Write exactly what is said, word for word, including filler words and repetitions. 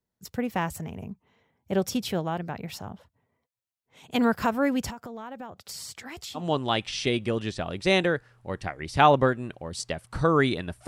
It's pretty fascinating. It'll teach you a lot about yourself. In recovery, we talk a lot about stretching. Someone like Shai Gilgeous-Alexander or Tyrese Halliburton or Steph Curry in the